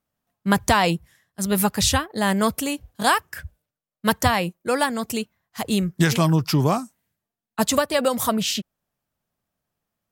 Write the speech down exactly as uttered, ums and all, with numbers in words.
מתי? אז בבקשה לענות לי רק מתי, לא לענות לי האם. יש לנו תשובה? התשובה תהיה ביום חמישי.